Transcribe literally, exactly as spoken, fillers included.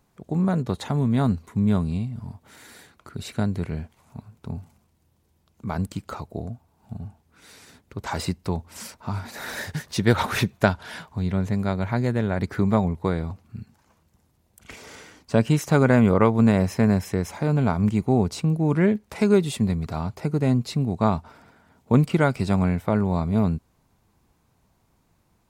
조금만 더 참으면 분명히 어, 그 시간들을 어, 또 만끽하고 어, 또 다시 또 아, 집에 가고 싶다 어, 이런 생각을 하게 될 날이 금방 올 거예요. 음. 자, 키스타그램 여러분의 에스엔에스에 사연을 남기고 친구를 태그해 주시면 됩니다. 태그된 친구가 원키라 계정을 팔로우하면